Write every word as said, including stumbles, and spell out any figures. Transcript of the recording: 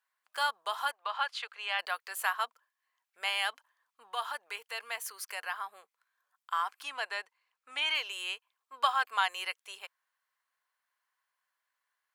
आपका बहुत बहुत शुक्रिया डॉक्टर साहब। मैं अब बहुत बेहतर महसूस कर रहा हूँ। आपकी मदद मेरे लिए बहुत मायने रखती है।